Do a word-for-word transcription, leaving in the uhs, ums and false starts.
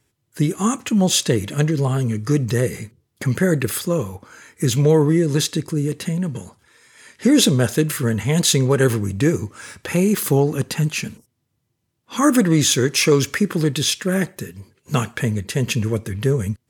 The optimal state underlying a good day, compared to flow, is more realistically attainable. Here's a method for enhancing whatever we do: pay full attention. Harvard research shows people are distracted, not paying attention to what they're doing,